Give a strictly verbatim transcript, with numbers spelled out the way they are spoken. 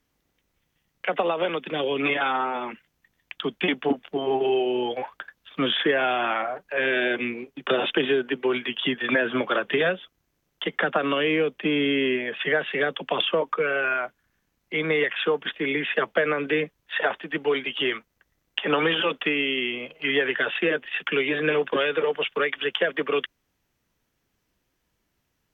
Καταλαβαίνω την αγωνία του τύπου που στην ουσία ε, υπερασπίζεται την πολιτική της Νέας Δημοκρατίας και κατανοεί ότι σιγά σιγά το ΠΑΣΟΚ ε, είναι η αξιόπιστη λύση απέναντι σε αυτή την πολιτική. Και νομίζω ότι η διαδικασία της εκλογής νέου Προέδρου, όπως προέκυψε και από την πρώτη